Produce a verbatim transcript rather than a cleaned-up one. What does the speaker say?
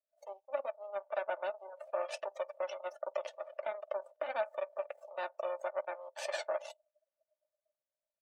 Zainteresowanie programowaniem w sztuce tworzenia skutecznych prętów oraz refleksji nad zawodami przyszłości.